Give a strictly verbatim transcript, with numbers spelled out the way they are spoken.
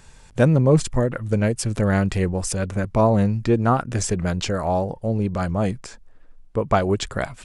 Then the most part of the knights of the Round Table said that Balin did not this adventure all only by might, but by witchcraft.